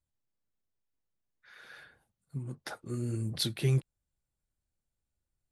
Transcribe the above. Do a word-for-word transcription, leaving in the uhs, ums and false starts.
もうたうん、受験